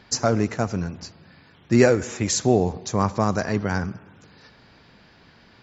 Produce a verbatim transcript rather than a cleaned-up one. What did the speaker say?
holy covenant, the oath he swore to our father Abraham.